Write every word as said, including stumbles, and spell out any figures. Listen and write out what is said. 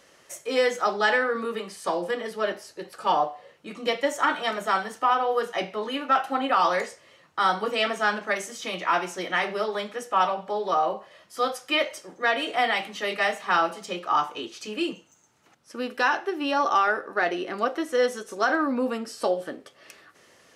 This is a letter removing solvent is what it's, it's called. You can get this on Amazon. This bottle was, I believe, about twenty dollars. Um, with Amazon, the prices change, obviously, and I will link this bottle below. So let's get ready, and I can show you guys how to take off H T V. So we've got the V L R ready, and what this is, it's letter removing solvent.